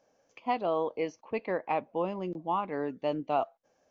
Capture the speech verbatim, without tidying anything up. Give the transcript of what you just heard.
Kettle is quicker at boiling water than the